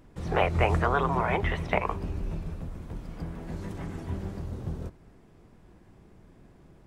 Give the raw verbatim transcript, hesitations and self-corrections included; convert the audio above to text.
Made things a little more interesting.